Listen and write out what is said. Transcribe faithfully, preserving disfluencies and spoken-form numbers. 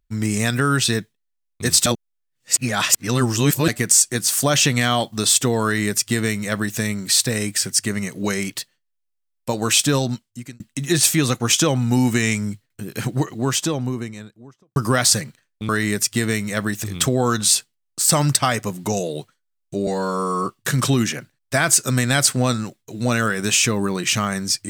meanders. It it's still yeah, like it's it's fleshing out the story. It's giving everything stakes. It's giving it weight. But we're still you can. It just feels like we're still moving. We're, we're still moving and we're still progressing. It's giving everything mm-hmm. towards some type of goal or conclusion. That's I mean that's one one area this show really shines